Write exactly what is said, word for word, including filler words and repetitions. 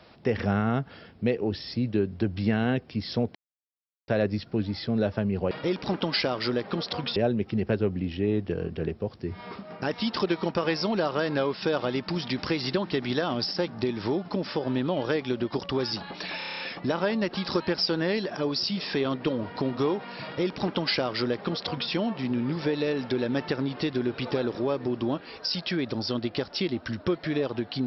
terrains, mais aussi de, de biens qui sont à la disposition de la famille royale. Elle prend en charge la construction, mais qui n'est pas obligée de, de les porter. À titre de comparaison, la reine a offert à l'épouse du président Kabila un sac d'Elvaux, conformément aux règles de courtoisie. La reine, à titre personnel, a aussi fait un don au Congo. Elle prend en charge la construction d'une nouvelle aile de la maternité de l'hôpital Roi Baudouin, située dans un des quartiers les plus populaires de Kinshasa.